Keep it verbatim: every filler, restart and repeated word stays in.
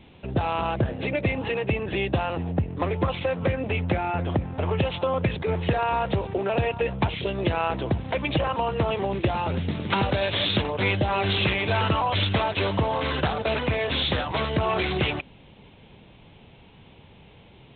Zinedine, Zinedine Zidane, ma lui qua si è vendicato, per quel gesto disgraziato, una rete ha segnato, e vinciamo noi mondiali. Adesso ridacci la nostra Gioconda, perché siamo noi.